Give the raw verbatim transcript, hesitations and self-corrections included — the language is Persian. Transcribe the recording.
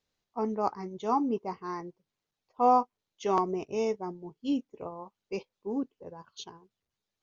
آن را انجام می‌دهند تا جامعه و محیط را بهبود ببخشند.